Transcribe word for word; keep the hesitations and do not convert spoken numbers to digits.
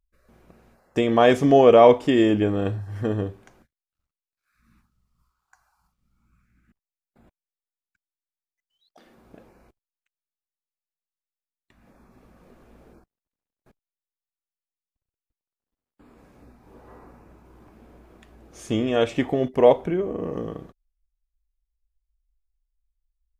Tem mais moral que ele, né? Sim, acho que com o próprio.